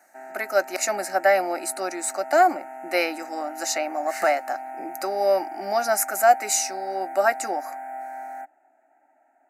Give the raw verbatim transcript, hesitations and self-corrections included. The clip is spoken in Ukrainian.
Наприклад, якщо ми згадаємо історію з котами, де його зашеймала Пета, то можна сказати, що багатьох